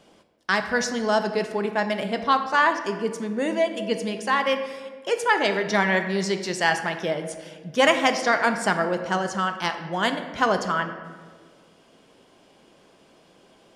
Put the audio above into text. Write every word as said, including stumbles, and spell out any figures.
I personally love a good forty-five minute hip hop class. It gets me moving. It gets me excited. It's my favorite genre of music, just ask my kids. Get a head start on summer with Peloton at one Peloton